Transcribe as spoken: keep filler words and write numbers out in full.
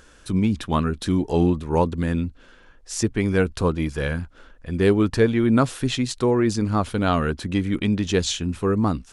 to meet one or two old rodmen sipping their toddy there, and they will tell you enough fishy stories in half an hour to give you indigestion for a month.